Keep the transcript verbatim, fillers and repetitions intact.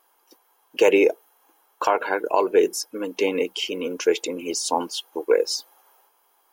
Gary Kirk had always maintained a keen interest in his son's progress.